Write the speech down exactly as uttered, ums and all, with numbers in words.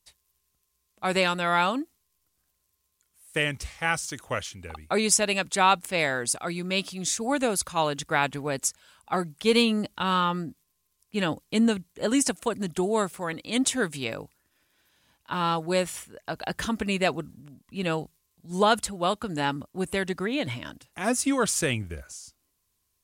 Are they on their own? Fantastic question, Debbie. Are you setting up job fairs? Are you making sure those college graduates are getting, um, you know, in the at least a foot in the door for an interview uh, with a, a company that would, you know, love to welcome them with their degree in hand? As you are saying this,